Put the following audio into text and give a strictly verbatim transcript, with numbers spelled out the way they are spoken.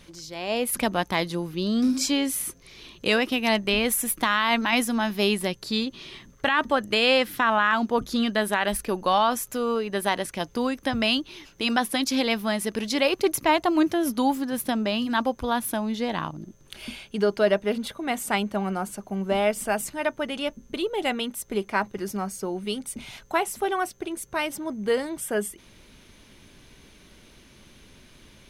tarde, Jéssica. Boa tarde, ouvintes. Eu é que agradeço estar mais uma vez aqui para poder falar um pouquinho das áreas que eu gosto e das áreas que atuo, e que também tem bastante relevância para o direito e desperta muitas dúvidas também na população em geral, né? E, doutora, para a gente começar, então, a nossa conversa, a senhora poderia primeiramente explicar para os nossos ouvintes quais foram as principais mudanças